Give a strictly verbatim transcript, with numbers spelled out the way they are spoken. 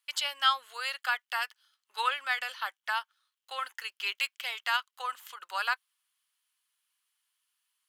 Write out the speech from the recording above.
चें नांव वयर काडटात, गोल्ड मॅडल हाडटा, कोण क्रिकेटीक खेळटा, कोण फुटबॉलाक